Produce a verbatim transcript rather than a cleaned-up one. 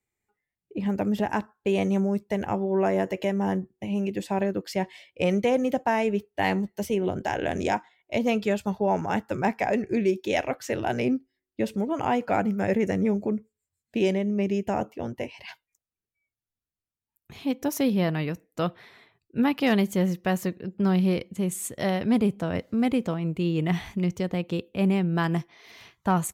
ihan tämmöisen appien ja muiden avulla ja tekemään hengitysharjoituksia. En tee niitä päivittäin, mutta silloin tällöin. Ja etenkin jos mä huomaan, että mä käyn ylikierroksilla, niin jos mulla on aikaa, niin mä yritän jonkun pienen meditaation tehdä. Hei, tosi hieno juttu. Mäkin olen itse asiassa päässyt noihin siis medito- meditointiin nyt jotenkin enemmän taas